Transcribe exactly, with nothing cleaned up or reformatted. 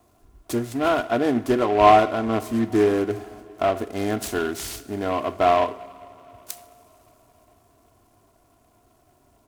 There's not, I didn't get a lot, I don't know if you did, of answers, you know, about